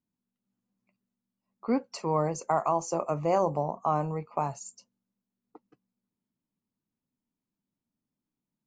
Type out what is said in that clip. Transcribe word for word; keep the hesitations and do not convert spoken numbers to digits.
Group tours are also available on request.